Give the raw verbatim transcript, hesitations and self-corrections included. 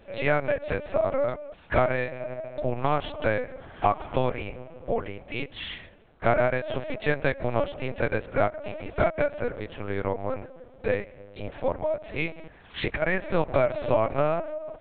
jeletetă care cunoaște actorii politici, care are suficiente cunoștințe despre activitatea Serviciului Român de Informații și care este o persoană